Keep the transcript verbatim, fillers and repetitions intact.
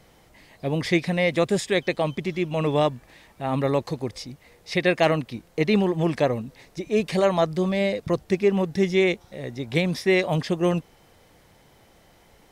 এবং সেইখানে যথেষ্ট একটা কম্পিটিটিভ মনোভাব আমরা লক্ষ্য করছি। সেটার কারণ কি? এটাই মূল মূল কারণ যে এই খেলার মাধ্যমে প্রত্যেকের মধ্যে যে যে গেমসে অংশগ্রহণ